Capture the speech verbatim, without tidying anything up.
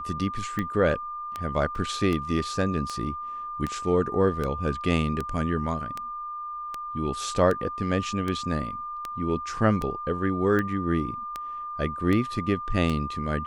With the deepest regret have I perceived the ascendancy which Lord Orville has gained upon your mind. You will start at the mention of his name. You will tremble every word you read. I grieve to give pain to my